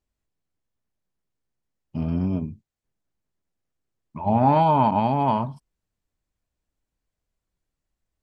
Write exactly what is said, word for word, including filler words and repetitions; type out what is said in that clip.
อืมอ๋ออ๋อ